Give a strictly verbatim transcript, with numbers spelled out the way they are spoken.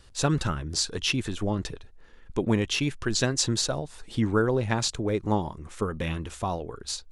Sometimes a chief is wanted, but when a chief presents himself, he rarely has to wait long for a band of followers.